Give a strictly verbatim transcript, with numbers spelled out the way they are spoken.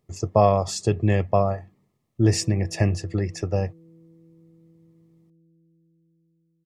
of the bar stood nearby, listening attentively to their